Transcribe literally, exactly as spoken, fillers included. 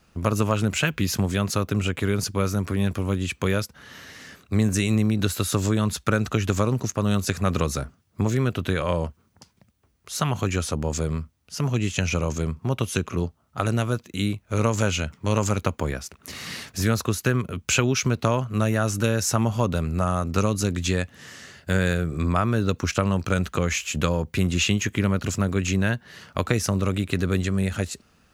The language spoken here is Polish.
bardzo ważny przepis mówiący o tym, że kierujący pojazdem powinien prowadzić pojazd między innymi dostosowując prędkość do warunków panujących na drodze. Mówimy tutaj o samochodzie osobowym, samochodzie ciężarowym, motocyklu, ale nawet i rowerze, bo rower to pojazd. W związku z tym przełóżmy to na jazdę samochodem na drodze, gdzie y, mamy dopuszczalną prędkość do pięćdziesiąt kilometrów na godzinę. Okej, są drogi, kiedy będziemy jechać